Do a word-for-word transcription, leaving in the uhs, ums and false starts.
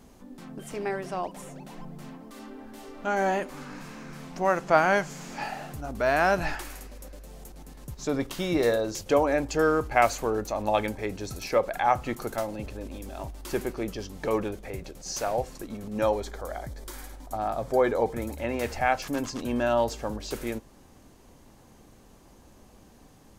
Let's see my results. Alright, four out of five, not bad. So the key is don't enter passwords on login pages that show up after you click on a link in an email. Typically just go to the page itself that you know is correct. Uh, avoid opening any attachments and emails from recipients.